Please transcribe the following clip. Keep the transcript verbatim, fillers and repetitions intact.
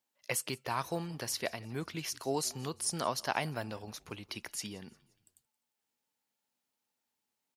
Es geht darum, dass wir einen möglichst großen Nutzen aus der Einwanderungspolitik ziehen.